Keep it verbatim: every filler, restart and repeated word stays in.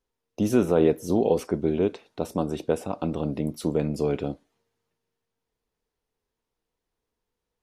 Diese sei jetzt so ausgebildet, dass man sich besser anderen Dingen zuwenden sollte.